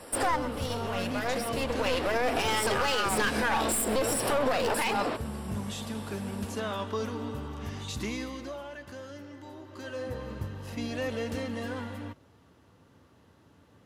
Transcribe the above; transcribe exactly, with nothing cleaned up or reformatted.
It's going to be waiver, speed waiver, and so waves, not curls. This is for waves. Okay. Nu știu când ți-a apărut, știu doar că în bucăle firele de neam